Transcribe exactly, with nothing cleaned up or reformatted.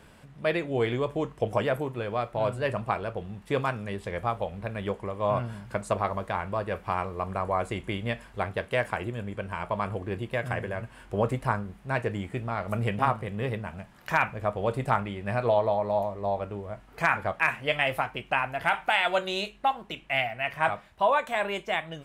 ไม่ได้อวยหรือว่าพูดผมขออนุญาตพูดเลยว่าพอได้สัมผัสแล้วผมเชื่อมั่นในศักยภาพของท่านนายกแล้วก็สภากรรมการว่าจะพาลำดาวาสี่ปีเนี่ยหลังจากแก้ไขที่มันมีปัญหาประมาณหกเดือนที่แก้ไขไปแล้วผมว่าทิศทางน่าจะดีขึ้นมากมันเห็นภาพเห็นเนื้อเห็นหนังนะครับผมว่าทิศทางดีนะฮะรอรอรอรอกันดูครับครับอ่ะยังไงฝากติดตามนะครับแต่วันนี้ต้องติดแอร์นะครับเพราะว่าแคเรียแจกหนึ่ง